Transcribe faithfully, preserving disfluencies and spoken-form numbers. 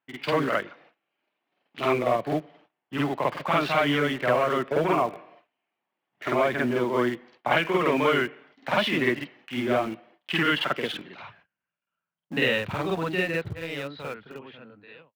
토요일에 남과 북, 미국과 북한 사이의 대화를 복원하고 평화협력의 발걸음을 다시 내딛기 위한 길을 찾겠습니다. 네, 방금 문재인 대통령의 연설 들어보셨는데요.